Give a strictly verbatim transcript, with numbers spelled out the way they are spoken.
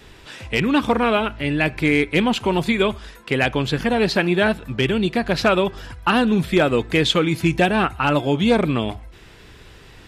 En una jornada en la que hemos conocido que la consejera de Sanidad, Verónica Casado, ha anunciado que solicitará al Gobierno